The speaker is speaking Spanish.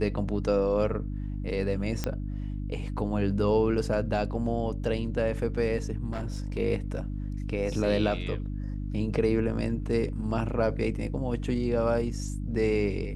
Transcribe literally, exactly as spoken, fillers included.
de computador eh, de mesa es como el doble, o sea, da como treinta F P S más que esta, que es la de Sí, laptop. Es increíblemente más rápida y tiene como ocho gigabytes de,